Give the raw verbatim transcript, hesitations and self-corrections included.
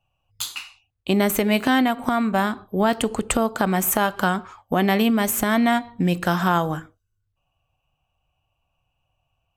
Inasemekana kwamba watu kutoka Masaka wanalima sana mikahawa.